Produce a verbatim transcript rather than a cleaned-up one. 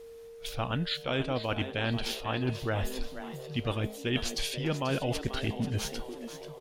Veranstalter war die Band Final Breath, die bereits selbst viermal aufgetreten ist.